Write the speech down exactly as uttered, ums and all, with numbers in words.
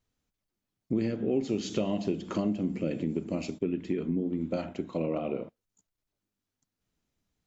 We have also started contemplating the possibility of moving back to Colorado.